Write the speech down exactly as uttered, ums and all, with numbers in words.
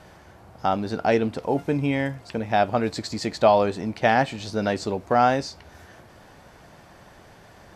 Um, there's an item to open here. It's going to have one hundred sixty-six dollars in cash, which is a nice little prize.